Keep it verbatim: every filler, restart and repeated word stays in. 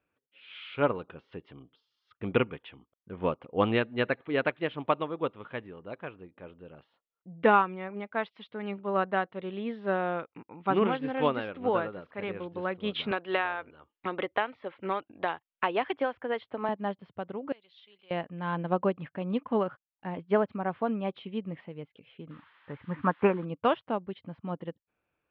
Шерлока с этим, с Камбербэтчем. Вот. Он, я, я, так, я так понимаю, что он под Новый год выходил, да, каждый, каждый раз? Да, мне, мне кажется, что у них была дата релиза, возможно, ну, Рождество, Рождество. Наверное, да, да, да, скорее было бы логично, да, для да, да. британцев, но да. А я хотела сказать, что мы однажды с подругой решили на новогодних каникулах э, сделать марафон неочевидных советских фильмов. То есть мы смотрели не то, что обычно смотрят